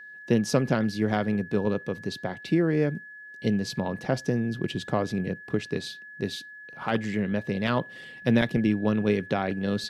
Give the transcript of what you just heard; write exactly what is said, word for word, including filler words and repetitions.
then sometimes you're having a buildup of this bacteria in the small intestines, which is causing you to push this, this hydrogen and methane out. And that can be one way of diagnosing